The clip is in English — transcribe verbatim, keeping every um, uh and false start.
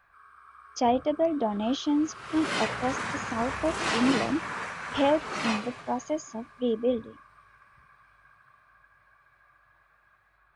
Charitable donations from across the south of England helped in the process of rebuilding.